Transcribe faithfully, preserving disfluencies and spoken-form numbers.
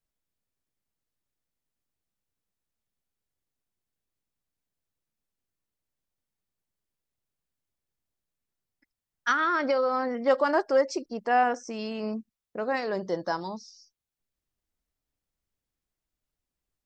Ah, yo, yo cuando estuve chiquita, sí, creo que lo intentamos.